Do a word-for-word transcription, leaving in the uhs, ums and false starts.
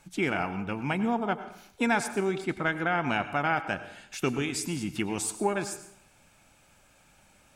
пяти раундов маневров и настройки программы аппарата, чтобы снизить его скорость